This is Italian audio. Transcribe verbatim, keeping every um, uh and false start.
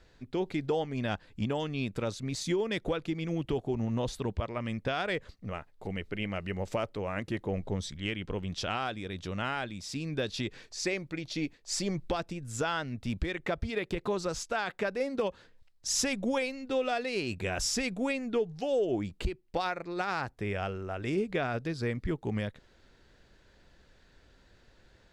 che domina in ogni trasmissione, qualche minuto con un nostro parlamentare, ma come prima abbiamo fatto anche con consiglieri provinciali, regionali, sindaci, semplici simpatizzanti, per capire che cosa sta accadendo seguendo la Lega, seguendo voi che parlate alla Lega, ad esempio come